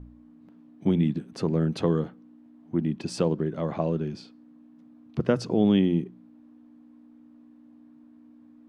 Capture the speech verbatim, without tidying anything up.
We need to learn Torah. We need to celebrate our holidays. But that's only